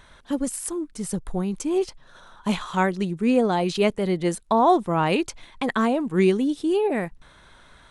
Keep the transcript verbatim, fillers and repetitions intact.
I was so disappointed. I hardly realize yet that it is all right, and I am really here.